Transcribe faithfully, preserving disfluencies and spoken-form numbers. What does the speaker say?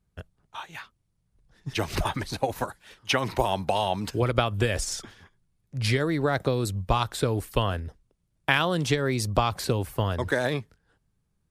Oh, yeah. Junk bomb is over. Junk bomb bombed. What about this? Jerry Recco's Box-O Fun. Al and Jerry's Box-O Fun. Okay.